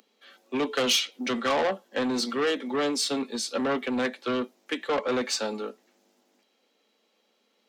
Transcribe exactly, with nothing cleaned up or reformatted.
Łukasz Jogała, and his great-grandson is American actor Pico Alexander.